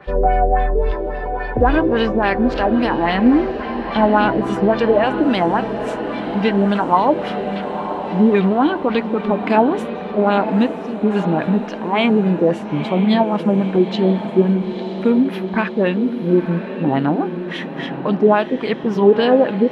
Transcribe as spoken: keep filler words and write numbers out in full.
Damit würde ich sagen, steigen wir ein. Aber es ist heute der erste März. Wir nehmen auf, wie immer, Codex Podcast, äh, mit dieses Mal mit einigen Gästen. Von mir auf meinem Bildschirm sind fünf Kacheln neben meiner. Und die heutige Episode wird